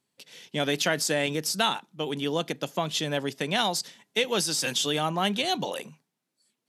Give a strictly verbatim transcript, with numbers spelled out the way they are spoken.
You know, they tried saying it's not, but when you look at the function and everything else, it was essentially online gambling.